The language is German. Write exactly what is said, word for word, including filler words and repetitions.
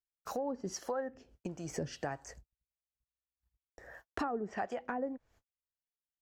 großes Volk in dieser Stadt. Paulus hatte allen